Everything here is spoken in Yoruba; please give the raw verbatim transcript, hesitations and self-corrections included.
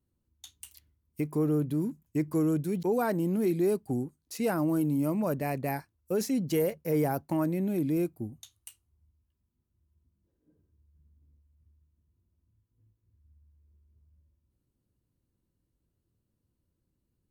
Ìkòròdú Ìkòròdú ó wà nínú ìlú Èkó tí àwọn ènìyàn mọ̀ dáadáa, ó sì jẹ́ ẹ̀yà kan nínú ìlú Èkó.